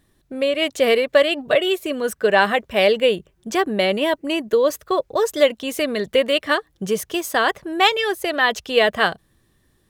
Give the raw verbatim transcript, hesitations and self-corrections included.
मेरे चेहरे पर एक बड़ी सी मुस्कराहट फैल गई जब मैंने अपने दोस्त को उस लड़की से मिलते देखा जिसके साथ मैंने उसे मैच किया था।